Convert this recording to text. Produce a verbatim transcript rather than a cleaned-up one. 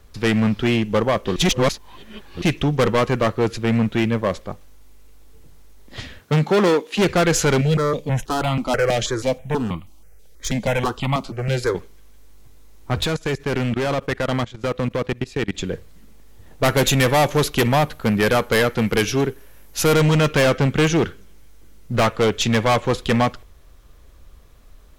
vei mântui bărbatul. Și tu, bărbate, dacă îți vei mântui nevasta. Încolo, fiecare să rămână în starea în care l-a așezat Domnul și în care l-a chemat Dumnezeu. Aceasta este rânduiala pe care am așezat-o în toate bisericile. Dacă cineva a fost chemat când era tăiat împrejur, să rămână tăiat împrejur. Dacă cineva a fost chemat